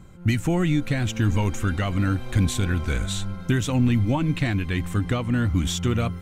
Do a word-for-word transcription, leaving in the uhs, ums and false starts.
Before you cast your vote for governor, consider this. There's only one candidate for governor who stood up